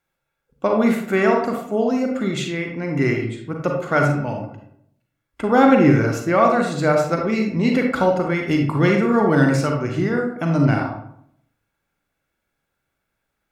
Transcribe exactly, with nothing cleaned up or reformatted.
But we fail to fully appreciate and engage with the present moment. To remedy this, the author suggests that we need to cultivate a greater awareness of the here and the now.